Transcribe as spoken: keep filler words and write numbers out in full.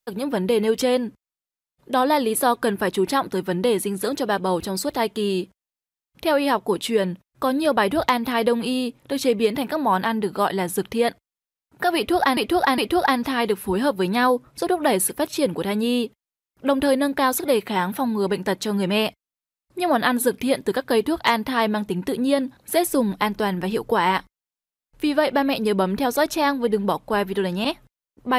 được những vấn đề nêu trên. Đó là lý do cần phải chú trọng tới vấn đề dinh dưỡng cho bà bầu trong suốt thai kỳ. Theo y học cổ truyền, có nhiều bài thuốc an thai đông y được chế biến thành các món ăn được gọi là dược thiện. Các vị thuốc an vị thuốc an vị thuốc an thai được phối hợp với nhau giúp thúc đẩy sự phát triển của thai nhi, đồng thời nâng cao sức đề kháng, phòng ngừa bệnh tật cho người mẹ. Những món ăn dược thiện từ các cây thuốc an thai mang tính tự nhiên, dễ dùng, an toàn và hiệu quả. Vì vậy, ba mẹ nhớ bấm theo dõi trang và đừng bỏ qua video này nhé. Bài